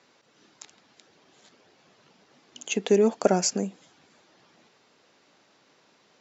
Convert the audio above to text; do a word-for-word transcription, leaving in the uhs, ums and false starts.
четырех красный